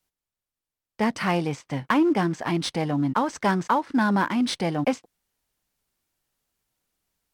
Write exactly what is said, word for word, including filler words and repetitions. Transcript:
Dateiliste. Eingangseinstellungen. Ausgangsaufnahmeeinstellung. Es